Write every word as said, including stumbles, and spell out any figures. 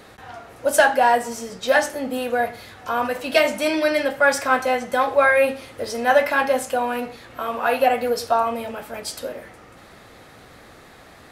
What's up, guys? This is Justin Bieber. Um, if you guys didn't win in the first contest, don't worry. There's another contest going. Um, all you gotta do is follow me on my French Twitter.